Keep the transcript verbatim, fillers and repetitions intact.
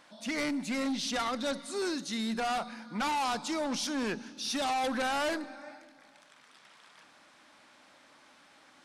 天天想着自己的，那就是小人。